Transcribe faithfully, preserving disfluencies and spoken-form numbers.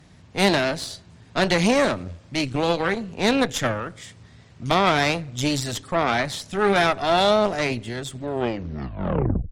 in us. Unto him be glory in the church by Jesus Christ throughout all ages, world.